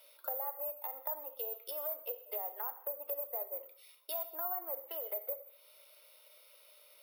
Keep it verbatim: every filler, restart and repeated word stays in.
collaborate and communicate even if they are not physically present. Yet no one will feel that